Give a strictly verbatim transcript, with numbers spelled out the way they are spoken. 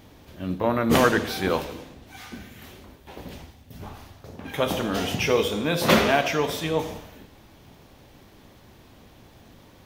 and Bona Nordic seal. The customer has chosen this, the natural seal.